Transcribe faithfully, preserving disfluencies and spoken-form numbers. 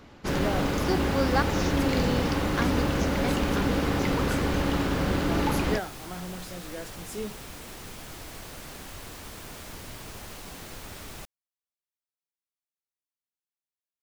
Subbulakshmi, Amit, and Amit. Yeah, how much time you guys can see?